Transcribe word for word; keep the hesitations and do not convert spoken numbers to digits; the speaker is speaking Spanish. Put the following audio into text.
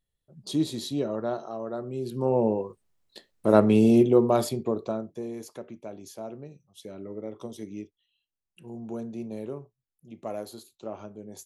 Sí, sí, sí, ahora, ahora mismo para mí lo más importante es capitalizarme, o sea, lograr conseguir un buen dinero y para eso estoy trabajando en